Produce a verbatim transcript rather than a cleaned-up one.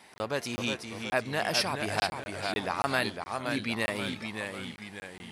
أبناء شعبها للعمل لبناء